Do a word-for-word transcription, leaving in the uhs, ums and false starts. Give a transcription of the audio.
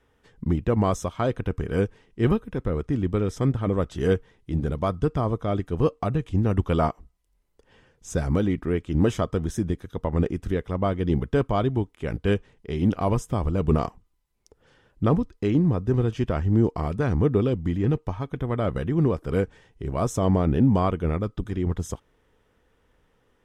මීට මාස හයකට පෙර එවකට පැවති ලිබරල් සන්ධාන රජය ඉන්ධන බද්ධ තාවකාලිකව අඩකින් අඩු කළා. සෑම ලීටරයකින්ම ශත විසි දෙකක පමණ ඉතිරියක් ලබා ගැනීමට පාරිභෝගිකයන්ට එයින් අවස්ථාව ලැබුණා. නමුත් එයින් මධ්‍යම රජයට අහිමි වූ ආදායම ඩොලර් බිලියන පහකට වඩා වැඩි වුණු අතර ඒවා සාමාන්‍යයෙන් මාර්ග නඩත්තු කිරීමට සහ